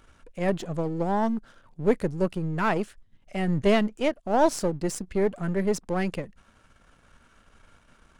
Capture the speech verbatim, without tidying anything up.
edge of a long, wicked-looking knife, and then it also disappeared under his blanket.